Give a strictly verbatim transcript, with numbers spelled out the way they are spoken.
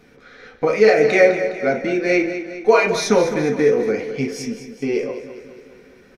But yeah, again, like B-Day got himself in a bit of a hissy fit.